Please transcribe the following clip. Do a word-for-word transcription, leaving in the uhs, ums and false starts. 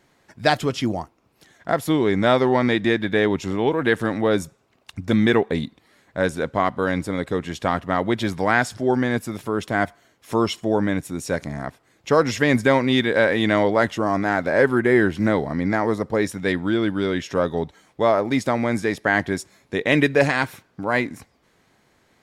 That's what you want. Absolutely. Another one they did today, which was a little different, was the middle eight, as Popper and some of the coaches talked about, which is the last four minutes of the first half, first four minutes of the second half. Chargers fans don't need a, you know, a lecture on that. The everydayers know. I mean, that was a place that they really, really struggled. Well, at least on Wednesday's practice, they ended the half, right?